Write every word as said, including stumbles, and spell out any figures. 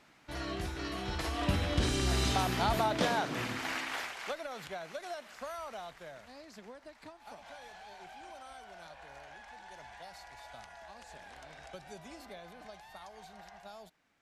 How about that? Look at those guys. Look at that crowd out there. Amazing. Where'd they come from? I'll tell you, if you and I went out there, we couldn't get a bus to stop. Awesome. But the, these guys, there's like thousands and thousands.